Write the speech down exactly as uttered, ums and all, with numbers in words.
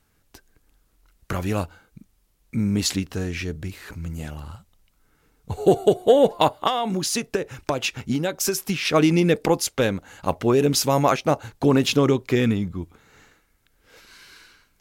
Pravila, myslíte, že bych měla? Ho, ho, ho, haha, musíte, pač jinak se z té šaliny neprocpem a pojedem s váma až na konečno do Koenigu.